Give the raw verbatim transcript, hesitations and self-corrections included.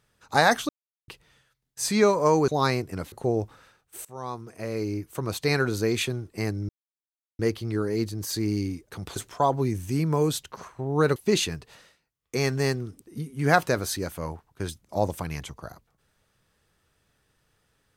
I actually think C O O is client in a cool from a from a standardization and making your agency is probably the most critical efficient. And then you have to have a C F O because all the financial crap.